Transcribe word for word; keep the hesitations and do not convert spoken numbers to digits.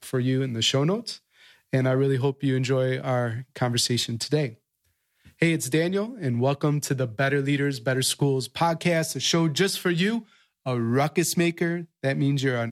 for you in the show notes. And I really hope you enjoy our conversation today. Hey, it's Daniel, and welcome to the Better Leaders, Better Schools podcast, a show just for you, a ruckus maker. That means you're an